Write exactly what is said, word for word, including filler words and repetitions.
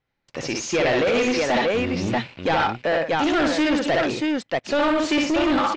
siis siellä leirissä, siellä leirissä ja, ja, ja ihan syystäkin. Se on siis niin